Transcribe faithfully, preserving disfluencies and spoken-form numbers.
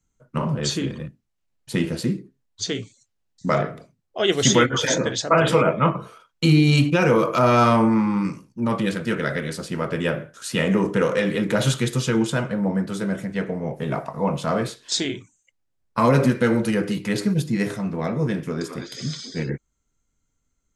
¿no? Es, sí. Eh, ¿se dice así? Sí. Vale. Oye, pues sí, sí pues, pues es interesante. Panel solar, ¿no? Y claro, um, no tiene sentido que la cargues así batería si hay luz, pero el, el caso es que esto se usa en, en momentos de emergencia como el apagón, ¿sabes? Sí. Ahora te pregunto yo a ti, ¿crees que me estoy dejando algo dentro de este kit?